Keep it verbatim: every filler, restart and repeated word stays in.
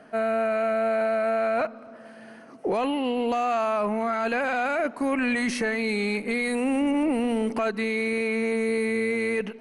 والله على كل شيء قدير.